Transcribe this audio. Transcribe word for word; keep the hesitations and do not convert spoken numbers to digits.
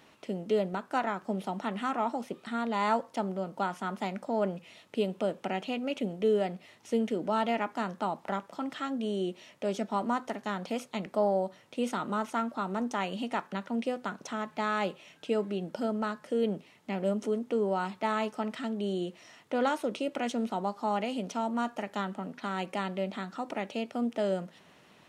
ถึงเดือนมกราคมสองพันห้าร้อยหกสิบห้าแล้วจำนวนกว่า สามแสน คนเพียงเปิดประเทศไม่ถึงเดือนซึ่งถือว่าได้รับการตอบรับค่อนข้างดีโดยเฉพาะมาตรการ Test and Go ที่สามารถสร้างความมั่นใจให้กับนักท่องเที่ยวต่างชาติได้เที่ยวบินเพิ่มมากขึ้นแนวโน้มฟื้นตัวได้ค่อนข้างดีโดยล่าสุดที่ประชุมสบคได้เห็นชอบมาตรการผ่อนคลายการเดินทางเข้าประเทศเพิ่มเติม